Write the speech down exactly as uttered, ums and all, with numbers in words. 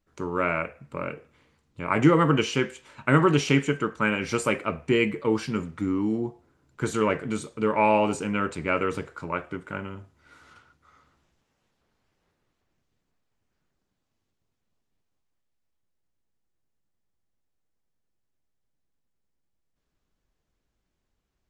threat, but yeah, I do remember the shape. I remember the shapeshifter planet is just like a big ocean of goo because they're like just they're all just in there together. It's like a collective kind of.